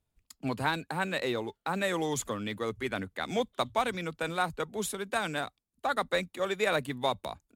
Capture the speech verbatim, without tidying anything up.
Mutta hän, hän, ei ollut, hän ei ollut uskonut niin kuin ei ollut pitänytkään. Mutta pari minuutin lähtöä bussi oli täynnä ja takapenkki oli vieläkin vapaa.